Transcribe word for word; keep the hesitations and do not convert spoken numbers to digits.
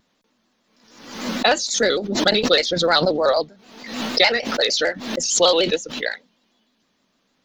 As true with many glaciers around the world, Gannett Glacier is slowly disappearing.